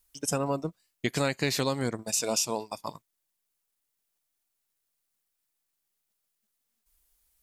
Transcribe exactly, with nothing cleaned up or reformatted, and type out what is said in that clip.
Bir de tanımadım. Yakın arkadaş olamıyorum mesela salonda falan.